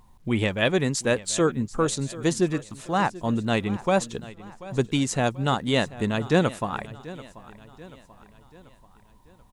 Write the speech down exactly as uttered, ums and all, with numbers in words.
We have evidence that certain persons visited the flat on the night in question, but these have not yet been identified.